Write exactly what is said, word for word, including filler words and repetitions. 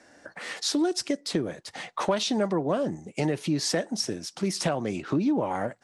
So let's get to it. Question number one, in a few sentences, please tell me who you are